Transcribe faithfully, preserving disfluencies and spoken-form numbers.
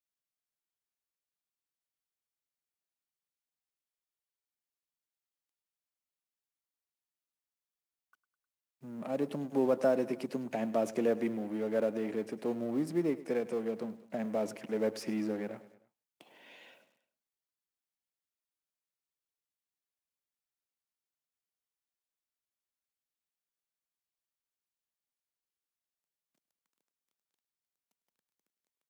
हम्म, अरे तुम वो बता रहे थे कि तुम टाइम पास के लिए अभी मूवी वगैरह देख रहे थे, तो मूवीज भी देखते रहते हो क्या तुम टाइम पास के लिए, वेब सीरीज वगैरह?